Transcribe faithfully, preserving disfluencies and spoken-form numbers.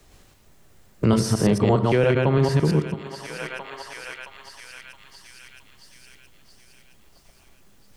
No sé cómo a qué hora comencé.